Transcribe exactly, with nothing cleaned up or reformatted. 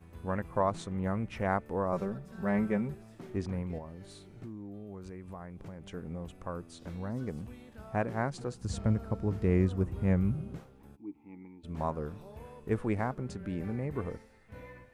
run across some young chap or other, Rangan, his name was, who was a vine planter in those parts, and Rangan had asked us to spend a couple of days with him, with him and his mother, if we happened to be in the neighborhood.